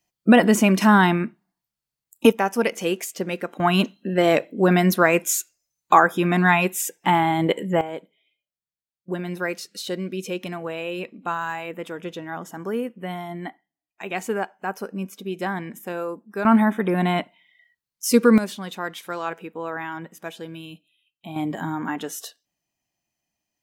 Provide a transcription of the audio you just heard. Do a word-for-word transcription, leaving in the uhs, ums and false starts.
But at the same time, if that's what it takes to make a point that women's rights are human rights and that women's rights shouldn't be taken away by the Georgia General Assembly, then I guess that that's what needs to be done. So good on her for doing it. Super emotionally charged for a lot of people around, especially me. And um, I just,